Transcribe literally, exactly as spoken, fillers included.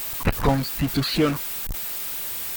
Constitución.